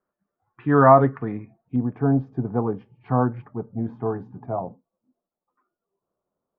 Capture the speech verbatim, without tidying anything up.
Periodically, he returns to the village charged with new stories to tell.